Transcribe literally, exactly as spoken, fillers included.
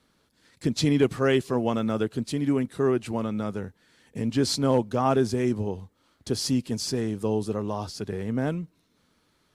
Continue to pray for one another. Continue to encourage one another. And just know God is able to seek and save those that are lost today. Amen?